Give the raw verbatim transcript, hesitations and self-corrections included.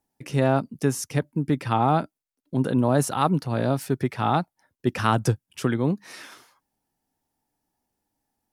Rückkehr des Captain Picard und ein neues Abenteuer für Picard. Picard, Entschuldigung.